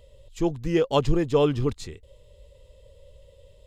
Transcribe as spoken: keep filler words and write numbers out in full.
চোখ দিয়ে অঝোরে জল ঝরছে